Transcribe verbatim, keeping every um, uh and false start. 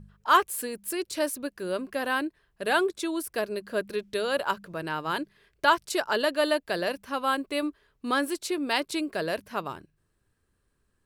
اَتھ سۭتۍ سۭتۍ چھَس بہٕ کٲم کران رنٛگ چوٗز کرنہٕ خٲطرٕ ٹٲر اکھ بناوان تَتھ چھِ الگ الگ کلر تھاوان تِم منٛزٕ چھِ میچنٛگ کلر تھاوان۔